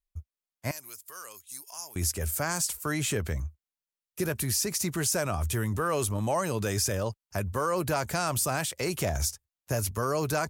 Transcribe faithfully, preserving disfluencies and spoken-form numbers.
And with Burrow, you always get fast, free shipping. Get up to sixty percent off during Burrow's Memorial Day sale at burrow.com slash ACAST. That's burrow.com